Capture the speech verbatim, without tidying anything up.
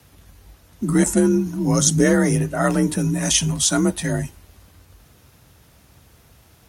Griffin was buried at Arlington National Cemetery.